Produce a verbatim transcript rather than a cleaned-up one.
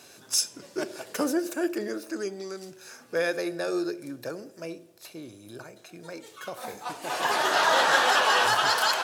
Because it's taking us to England, where they know that you don't make tea like you make coffee.